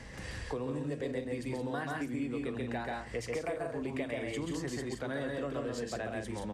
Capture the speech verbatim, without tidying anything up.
Con un independentismo más dividido que nunca, Esquerra Republicana y Junts se disputarán el trono del separatismo.